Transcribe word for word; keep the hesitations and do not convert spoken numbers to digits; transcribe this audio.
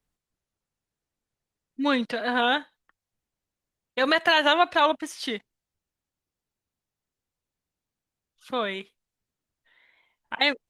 Muito, aham. Eu me atrasava pra aula pra assistir. Foi.